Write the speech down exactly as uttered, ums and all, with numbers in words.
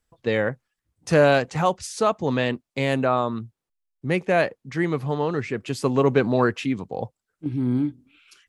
there to to help supplement and um make that dream of home ownership just a little bit more achievable. Mm-hmm.